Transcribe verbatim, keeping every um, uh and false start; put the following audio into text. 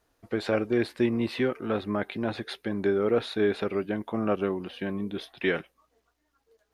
A pesar de este inicio, las máquinas expendedoras se desarrollan con la Revolución Industrial.